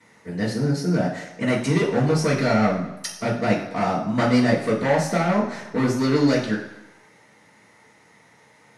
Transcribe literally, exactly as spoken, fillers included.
and this and this and that. And I did it almost like um like, like uh, Monday Night Football style, where it was literally like you're